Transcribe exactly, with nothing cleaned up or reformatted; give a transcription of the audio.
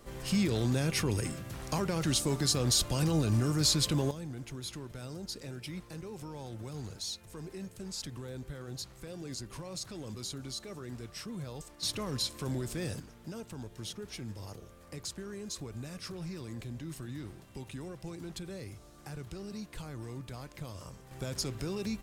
Heal naturally. Our doctors focus on spinal and nervous system alignment to restore balance, energy, and overall wellness. From infants to grandparents, families across Columbus are discovering that true health starts from within, not from a prescription bottle. Experience what natural healing can do for you. Book your appointment today at ability chiro dot com. That's ability